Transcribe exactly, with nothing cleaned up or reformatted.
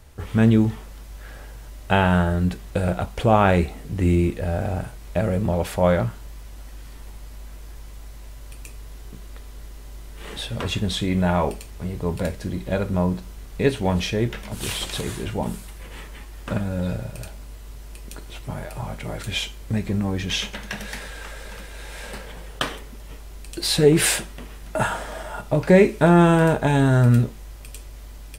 menu and uh, apply the uh, array modifier. So as you can see now, when you go back to the edit mode, it's one shape. I'll just save this one uh, because my hard drive is making noises. Save. Okay, uh, and